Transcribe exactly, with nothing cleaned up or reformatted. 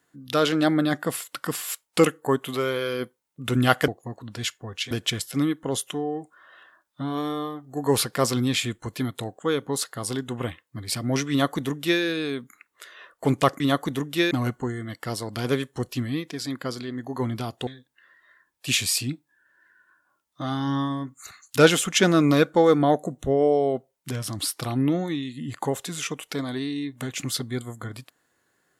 даже няма някакъв такъв търг, който да е до някъде, ако дадеш повече. Да е честен, ми просто uh, Google са казали, ние ще ви платиме толкова, и Apple са казали, добре. Нали, сега може би някой друг е контакт, и някой друг е на Apple им е казал, дай да ви платиме, и те са им казали, ми Google ни дава то, ти ще си. Uh, даже в случая на, на Apple е малко по, да я знам, странно и, и кофти, защото те, нали, вечно се бият в гърдите.